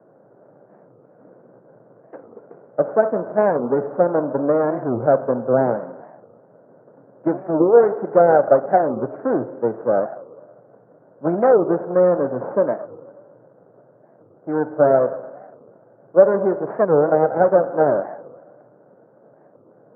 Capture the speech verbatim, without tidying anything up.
A second time they summoned the man who had been blind. Give glory to God by telling the truth, they said. We know this man is a sinner. He replied, whether he is a sinner or not, I don't know.